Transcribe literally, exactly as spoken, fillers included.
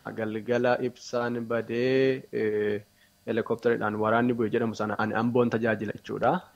galgala ibsaan badee helikopteriidhaan waraanni bu'e jedhamu sana ani amboon tajaajila jechuudha.